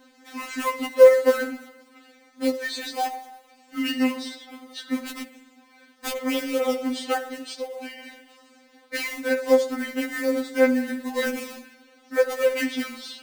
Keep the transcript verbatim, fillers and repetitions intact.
Being that fostering every understanding and cohesion, rather than nations.